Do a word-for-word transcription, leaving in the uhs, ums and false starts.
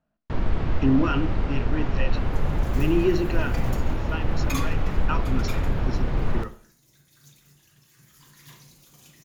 In one, he had read that, many years ago, the famous Arabian alchemist visited Europe.